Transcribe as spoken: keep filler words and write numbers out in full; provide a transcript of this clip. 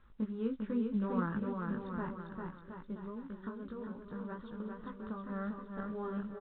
If you treat Nora with respect, it will have a dull and restful effect on her, said Wally.